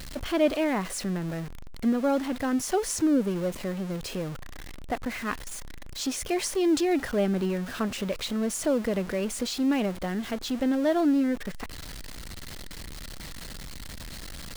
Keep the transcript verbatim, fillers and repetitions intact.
The petted heiress, remember, and the world had gone so smoothly with her hitherto, that perhaps she scarcely endured calamity or contradiction with so good a grace as she might have done had she been a little nearer perfection.